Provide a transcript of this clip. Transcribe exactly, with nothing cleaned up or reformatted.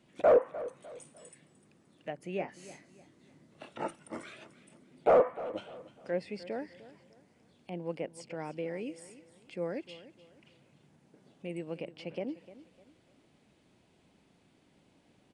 That's a yes. Grocery store. And we'll get strawberries. George. Maybe we'll get chicken.